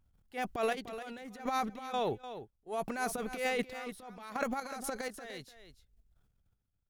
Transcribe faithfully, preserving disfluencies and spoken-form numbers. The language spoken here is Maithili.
के पलटि कऽ नहि जवाब दियौ, ओ अपना सबके एहिठाम सँ बाहर भगा सकैत अछि।